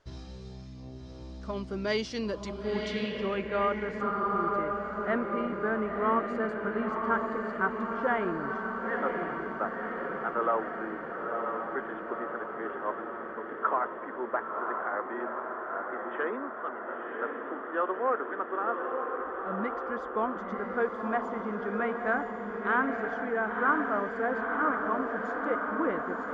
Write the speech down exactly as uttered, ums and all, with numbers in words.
Confirmation that deportee Joy Gardner substituted. M P Bernie Grant says police tactics have to change. Back and allow the British Police Administration Office to cart people back to the Caribbean uh, in chains. I mean, that's totally out of order. We're not going to have it. A mixed response to the Pope's message in Jamaica, and Sir Sri Lanka says CARICOM should stick with its